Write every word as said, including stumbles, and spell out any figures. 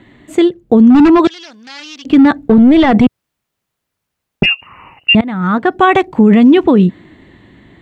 ഒന്നിനു മുകളിൽ ഒന്നായിരിക്കുന്ന ഒന്നിലധികം ഞാൻ ആകപ്പാടെ കുഴഞ്ഞുപോയി.